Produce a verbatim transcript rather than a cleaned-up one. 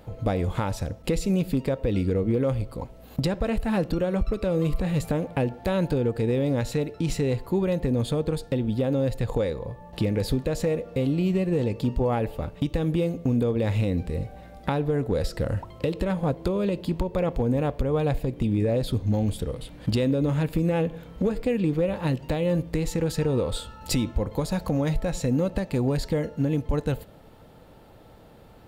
Biohazard. ¿Qué significa peligro biológico? Ya para estas alturas los protagonistas están al tanto de lo que deben hacer y se descubre ante nosotros el villano de este juego, quien resulta ser el líder del equipo Alpha y también un doble agente, Albert Wesker. Él trajo a todo el equipo para poner a prueba la efectividad de sus monstruos. Yéndonos al final, Wesker libera al Tyrant T cero cero dos. Sí, por cosas como estas se nota que Wesker no le importa el